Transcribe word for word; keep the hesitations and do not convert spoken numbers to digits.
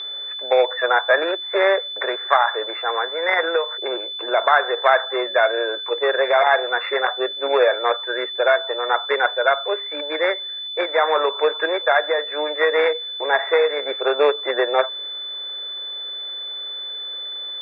box natalizie griffate, diciamo, ad inello, e la base parte dal poter regalare una cena per due al nostro ristorante non appena sarà possibile, e diamo l'opportunità di aggiungere una serie di prodotti del nostro